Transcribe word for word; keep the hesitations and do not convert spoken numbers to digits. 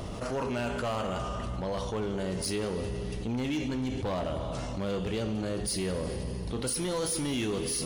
Проворная кара, малохольное дело, и мне видно не пара, мое бренное тело. Кто-то смело смеется,